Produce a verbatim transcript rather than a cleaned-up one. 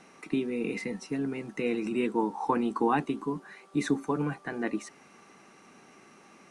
Escribe esencialmente el griego jónico ático y su forma estandarizada.